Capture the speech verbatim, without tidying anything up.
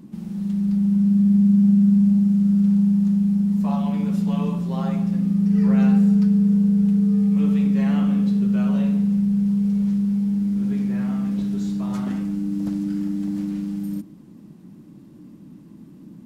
Following the flow of light and breath, moving down into the belly, moving down into the spine.